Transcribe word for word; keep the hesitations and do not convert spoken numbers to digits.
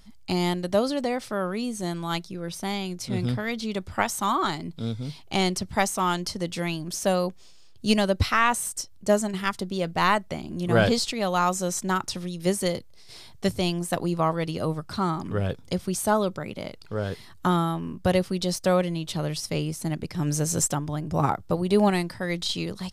And those are there for a reason, like you were saying, to mm-hmm. encourage you to press on mm-hmm. and to press on to the dream. So, you know, the past doesn't have to be a bad thing. You know, right. history allows us not to revisit the things that we've already overcome. Right. If we celebrate it. Right. Um, but if we just throw it in each other's face, and it becomes as a stumbling block. But we do want to encourage you, like,